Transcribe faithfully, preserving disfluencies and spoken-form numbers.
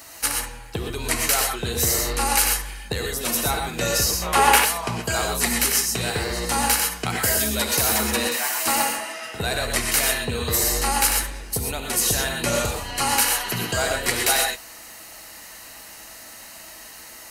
Through the metropolis, there is no stopping this. Thousand kisses, yeah. I heard you like chocolate. Light up the candles, tune up the channel. It's the ride of your life.